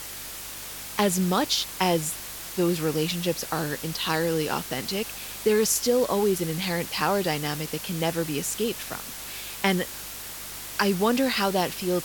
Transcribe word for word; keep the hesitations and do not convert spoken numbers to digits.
as much as those relationships are entirely authentic, there is still always an inherent power dynamic that can never be escaped from. And I wonder how that feels